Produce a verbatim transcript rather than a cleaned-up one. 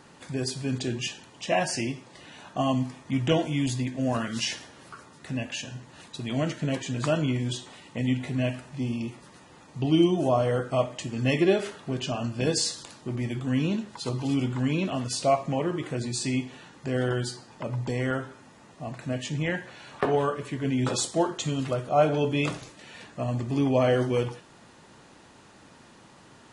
this vintage chassis, um, you don't use the orange connection. So the orange connection is unused, and you'd connect the blue wire up to the negative, which on this would be the green. So blue to green on the stock motor, because you see there's a bare um, connection here. Or if you're going to use a sport tuned like I will be, um, the blue wire would